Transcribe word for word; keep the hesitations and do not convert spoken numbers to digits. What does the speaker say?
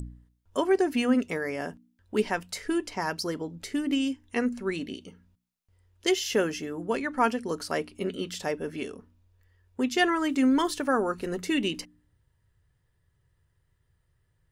Over the viewing area, we have two tabs labeled two D and three D. This shows you what your project looks like in each type of view. We generally do most of our work in the two D tab.